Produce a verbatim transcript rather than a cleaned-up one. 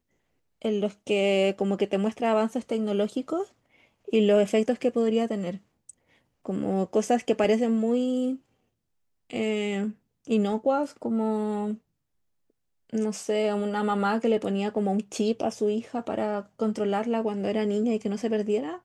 en los que como que te muestra avances tecnológicos y los efectos que podría tener, como cosas que parecen muy eh, inocuas, como, no sé, una mamá que le ponía como un chip a su hija para controlarla cuando era niña y que no se perdiera.